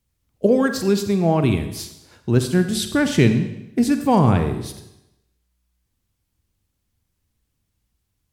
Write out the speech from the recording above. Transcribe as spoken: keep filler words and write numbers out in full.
or its listening audience. Listener discretion is advised.